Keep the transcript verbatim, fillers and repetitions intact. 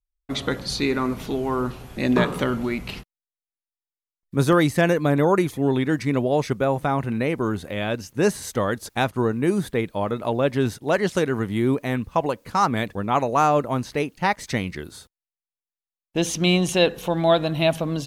I expect to see it on the floor in that third week. Missouri Senate Minority Floor Leader Gina Walsh of Bellefontaine Neighbors adds this starts after a new state audit alleges legislative review and public comment were not allowed on state tax changes. This means that for more than half of